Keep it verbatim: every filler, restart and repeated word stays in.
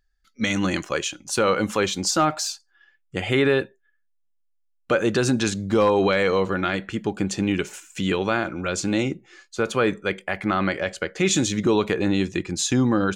mainly inflation. So inflation sucks. You hate it. But it doesn't just go away overnight. People continue to feel that and resonate. So that's why like economic expectations, if you go look at any of the consumer